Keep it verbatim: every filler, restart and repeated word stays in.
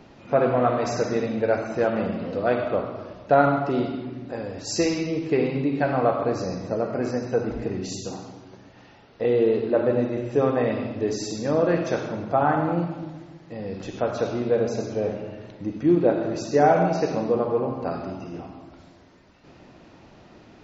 Faremo la messa di ringraziamento. Ecco, tanti eh, segni che indicano la presenza, la presenza di Cristo. E la benedizione del Signore ci accompagni, eh, ci faccia vivere sempre di più da cristiani secondo la volontà di Dio.